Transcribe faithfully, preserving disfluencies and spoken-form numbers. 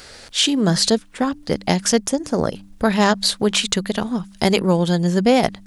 She must have dropped it accidentally, perhaps when she took it off and it rolled under the bed.